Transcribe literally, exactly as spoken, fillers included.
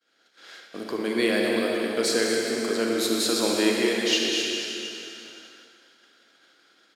amikor még néhány hónapig beszélgettünk az előző szezon végén is, és